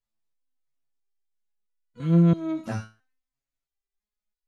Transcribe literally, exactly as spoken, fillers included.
うーん、あ